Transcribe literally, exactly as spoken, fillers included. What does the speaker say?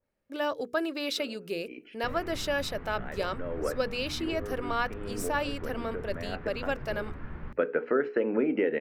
आङ्ग्ल उपनिवेशयुगे नवदश शताब्द्यां स्वदेशीयधर्मात् ईसायीधर्मं प्रति परिवर्तनम्